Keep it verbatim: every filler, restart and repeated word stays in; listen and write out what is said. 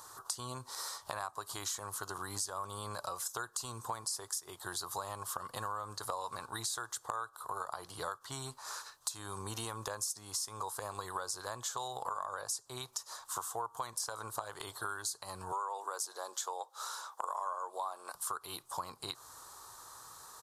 fourteen, an application for the rezoning of thirteen point six acres of land from Interim Development Research Park, or I D R P, to medium-density single-family residential, or R S eight, for four point seven five acres, and rural residential, or R R one, for eight point eight.